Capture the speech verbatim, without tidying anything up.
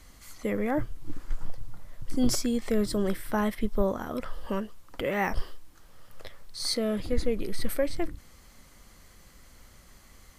There we are. You can see there's only five people allowed. Hold on. Yeah. So here's what I do. So first I have